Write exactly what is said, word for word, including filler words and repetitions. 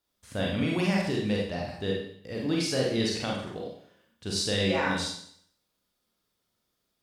thing. I mean, we have to admit that, that at least that is comfortable to stay yeah. in this